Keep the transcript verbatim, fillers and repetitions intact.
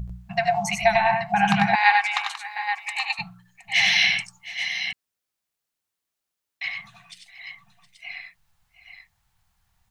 de música para relajarme.